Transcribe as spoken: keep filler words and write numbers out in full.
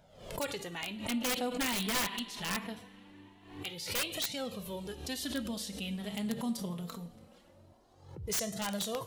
korte termijn en bleek ook na een jaar iets lager. Er is geen verschil gevonden tussen de bossenkinderen en de controlegroep. De centrale zorg